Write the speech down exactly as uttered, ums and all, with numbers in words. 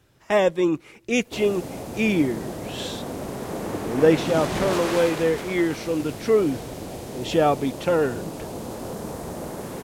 having itching ears. And they shall turn away their ears from the truth, and shall be turned